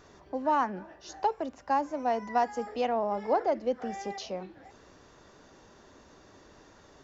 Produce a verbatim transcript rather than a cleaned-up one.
one что предсказывает двадцать первого года две тысячи